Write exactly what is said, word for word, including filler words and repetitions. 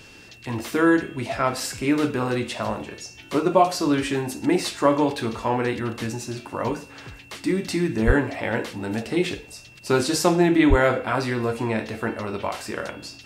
And third, we have scalability challenges. Out-of-the-box solutions may struggle to accommodate your business's growth due to their inherent limitations. So it's just something to be aware of as you're looking at different out-of-the-box C R Ms.